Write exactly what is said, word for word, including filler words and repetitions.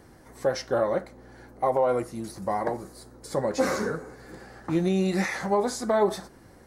fresh garlic, although I like to use the bottled, it's so much easier. You need, well, this is about